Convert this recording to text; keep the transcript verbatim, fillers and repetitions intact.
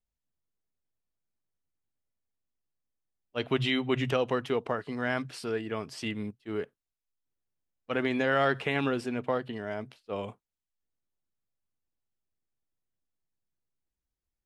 Like, would you would you teleport to a parking ramp so that you don't seem to it? But I mean, there are cameras in a parking ramp, so